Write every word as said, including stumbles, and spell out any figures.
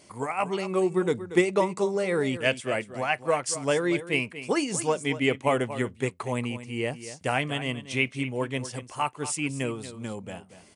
groveling over to Big Uncle Larry. That's right, BlackRock's Larry Fink. Please let me be a part of your Bitcoin E T Fs. Diamond and J P Morgan's hypocrisy knows no bounds.